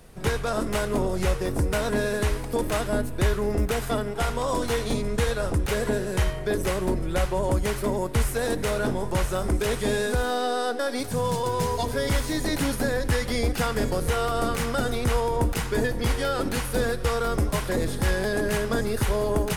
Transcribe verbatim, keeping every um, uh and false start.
ببر منو یادت نره، تو فقط برون بخن غمای این دلم بره. بذار اون لبای تو دوست دارم و بازم بگه نه نری تو. آخه یه چیزی تو زندگی کمه بازم من اینو بهت میگم دوست دارم. آخه عشق منی خوب